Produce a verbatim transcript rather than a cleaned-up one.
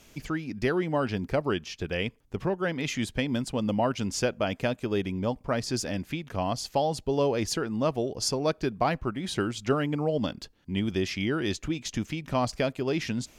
Three dairy margin coverage today. The program issues payments when the margin set by calculating milk prices and feed costs falls below a certain level selected by producers during enrollment. New this year is tweaks to feed cost calculations